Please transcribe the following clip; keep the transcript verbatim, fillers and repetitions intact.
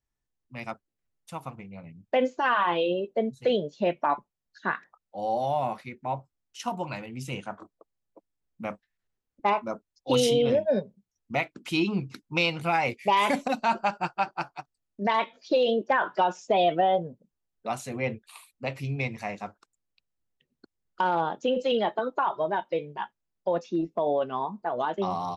ไหมครับชอบฟังเพลงแนวไหนเป็นสายเป็นพิเศษติ่งเคป๊อปค่ะอ๋อเคป๊อปชอบวงไหนเป็นพิเศษครับแบบแบ็คแบบโอพิชิเลยงแบ็คพิงเมนใคร แบ็ค แบ็คพิงกับก็อตเซเว่นก็อตเซเว่นแบ็คพิงเมนใครครับเอ่อจริงๆอ่ะต้องตอบว่าแบบเป็นแบบโอทีโฟเนาะแต่ว่าจริอ๋อง